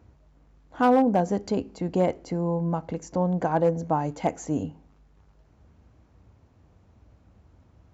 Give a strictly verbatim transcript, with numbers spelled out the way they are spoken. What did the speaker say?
How long does it take to get to Mugliston Gardens by taxi?